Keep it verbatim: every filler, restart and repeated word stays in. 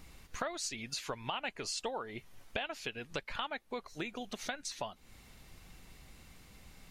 Proceeds from Monica's story benefited the Comic Book Legal Defense Fund.